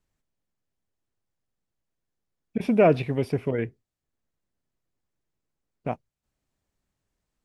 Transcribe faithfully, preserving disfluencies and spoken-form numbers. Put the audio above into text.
Que cidade que você foi? Tá.